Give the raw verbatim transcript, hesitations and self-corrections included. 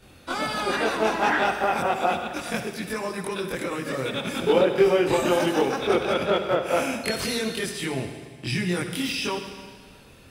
Tu t'es rendu compte de ta connerie toi-même. Ouais, c'est vrai, je m'en suis rendu compte. Quatrième question. Julien, qui chante